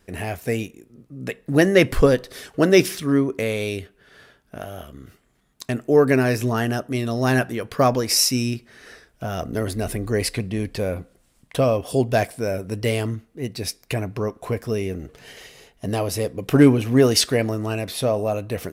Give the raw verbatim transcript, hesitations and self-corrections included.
and half. They, they when they put when they threw a um, an organized lineup, meaning a lineup that you'll probably see. Um, there was nothing Grace could do to to hold back the the dam. It just kind of broke quickly, and and that was it. But Purdue was really scrambling lineups. Saw a lot of different